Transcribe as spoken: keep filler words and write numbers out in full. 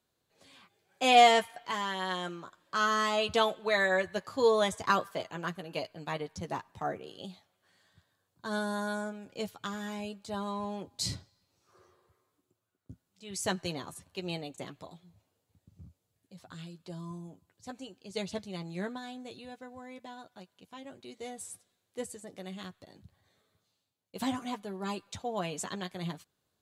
If um, I don't wear the coolest outfit, I'm not going to get invited to that party. Um, if I don't do something else, give me an example. If I don't, something, is there something on your mind that you ever worry about? Like, if I don't do this, this isn't going to happen. If I don't have the right toys, I'm not going to have